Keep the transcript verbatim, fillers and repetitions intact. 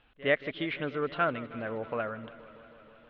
The executioners are returning from their awful errand.